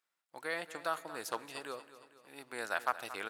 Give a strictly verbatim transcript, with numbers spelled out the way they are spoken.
Ok, chúng ta không thể sống như thế được. Thế thì bây giờ giải pháp thay thế là